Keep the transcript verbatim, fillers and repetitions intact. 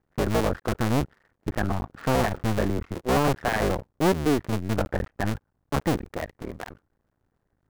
magas Katoni, hiszen a saját művelési olajszája úgy díszik Budapesten a Tőli kertjében.